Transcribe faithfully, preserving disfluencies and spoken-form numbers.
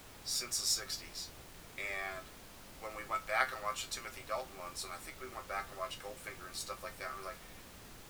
since the sixties. And when we went back and watched the Timothy Dalton ones, and I think we went back and watched Goldfinger and stuff like that, and we're like,